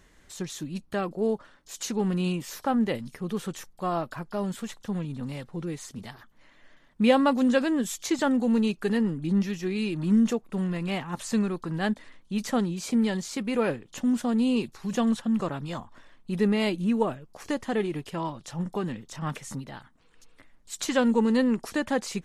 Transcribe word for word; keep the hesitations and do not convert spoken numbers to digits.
수 있다고 수치고문이 수감된 교도소 측과 가까운 소식통을 인용해 보도했습니다. 미얀마 군정은 수치 전 고문이 이끄는 민주주의 민족동맹의 압승으로 끝난 이천이십 년 십일월 총선이 부정선거라며 이듬해 이월 쿠데타를 일으켜 정권을 장악했습니다. 수치 전 고문은 쿠데타 직